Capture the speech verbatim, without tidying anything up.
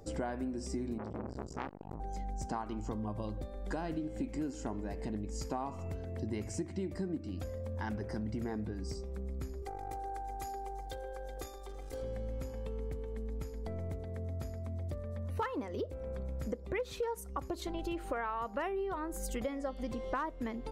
driving the civil engineering society, starting from our guiding figures from the academic staff to the executive committee and the committee members. Finally, the precious opportunity for our very own students of the department